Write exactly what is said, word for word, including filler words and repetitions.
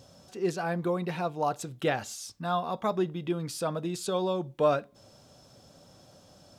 is I'm going to have lots of guests. Now, I'll probably be doing some of these solo, but